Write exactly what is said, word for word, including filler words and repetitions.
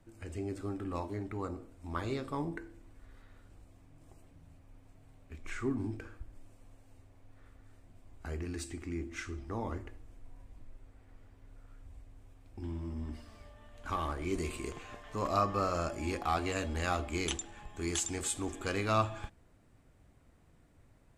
I think it's going to log into an my account. It shouldn't. Idealistically, it should not. hmm. हाँ, ये देखिए, तो अब ये आ गया है नया गेम, तो ये स्निफ स्नूफ करेगा।